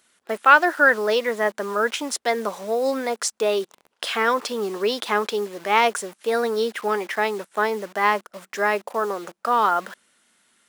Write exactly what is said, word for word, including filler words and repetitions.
My father heard later that the merchant spent the whole next day counting and recounting the bags and filling each one and trying to find the bag of dried corn on the cob.